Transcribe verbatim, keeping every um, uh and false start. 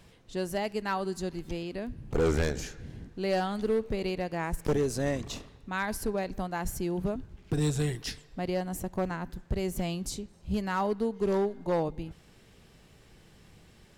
José Aguinaldo de Oliveira. Presente. Leandro Pereira Gasca. Presente. Márcio Wellington da Silva. Presente. Mariana Saconato. Presente. Rinaldo Grou Gobi.